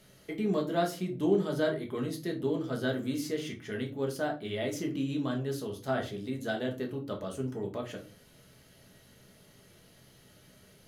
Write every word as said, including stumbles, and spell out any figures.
I I T Madras ही दोन हजार एकुणीस ते दोन हजार वीस ह्या शिक्षणीक वर्सा एआयसीटीई मान्य संस्था आशिल्ली जाल्यार तें तूं तपासून पळोवपाक शकता?